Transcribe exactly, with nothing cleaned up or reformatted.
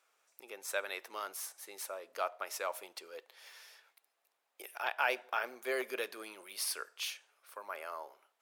again, seven, eight months since I got myself into it, I, I, I'm very good at doing research for my own.